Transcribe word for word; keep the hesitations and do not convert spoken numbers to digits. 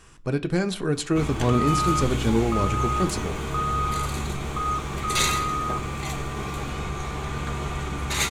but it depends for its truth upon an instance of a general logical principle.